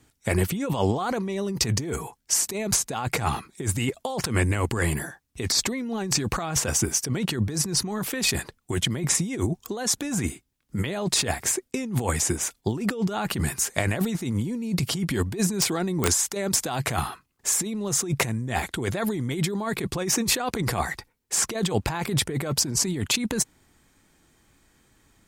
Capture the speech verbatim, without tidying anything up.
And if you have a lot of mailing to do, Stamps dot com is the ultimate no-brainer. It streamlines your processes to make your business more efficient, which makes you less busy. Mail checks, invoices, legal documents, and everything you need to keep your business running with Stamps dot com. Seamlessly connect with every major marketplace and shopping cart. Schedule package pickups and see your cheapest...